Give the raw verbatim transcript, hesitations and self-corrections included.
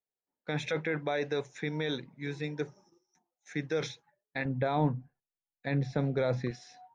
Constructed by the female using the feathers and down and some grasses.